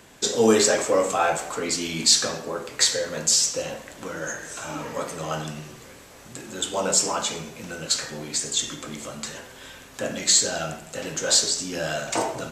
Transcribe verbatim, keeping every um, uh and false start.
There's always like four or five crazy skunk work experiments that we're uh, working on, and th there's one that's launching in the next couple of weeks that should be pretty fun too. That makes uh, that addresses the uh, the